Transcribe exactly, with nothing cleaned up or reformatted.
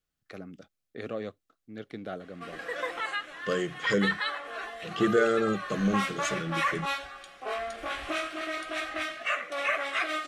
الكلام ده. ايه رايك نركن ده على جنب؟ طيب حلو كده، انا اطمنت مثلا بكده.